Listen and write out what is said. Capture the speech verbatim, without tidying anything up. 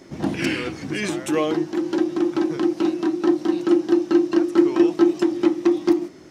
He's drunk.